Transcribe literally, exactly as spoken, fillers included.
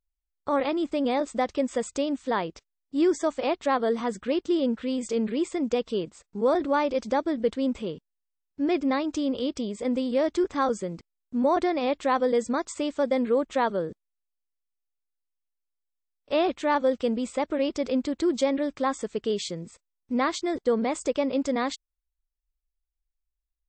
or anything else that can sustain flight. Use of air travel has greatly increased in recent decades. Worldwide it doubled between the mid nineteen eighties and the year two thousand. Modern air travel is much safer than road travel. Air travel can be separated into two general classifications: national, domestic and international.